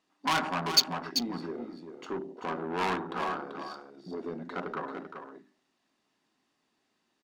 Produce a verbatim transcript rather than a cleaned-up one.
I find it much easier to prioritize within a category.